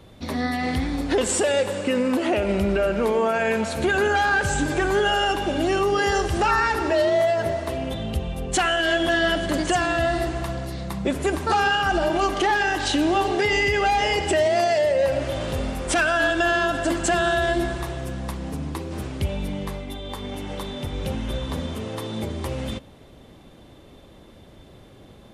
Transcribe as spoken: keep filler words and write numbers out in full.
Second hand unwinds. If you're lost, you can look and you will find me. Time after time. If you fall, I will catch you. I'll be waiting. Time after time.